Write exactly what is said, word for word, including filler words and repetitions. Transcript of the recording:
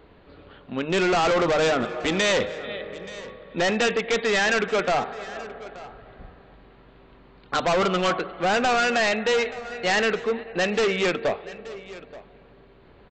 മുന്നിലുള്ള ആളോട് പറയാണ്, പിന്നെ എന്റെ ടിക്കറ്റ് ഞാൻ എടുക്കട്ടാ. അപ്പൊ അവിടെ നിങ്ങോട്ട് വേണ്ട വേണ്ട എന്റെ ഞാൻ എടുക്കും, നിന്റെ ഈ എടുത്തോ.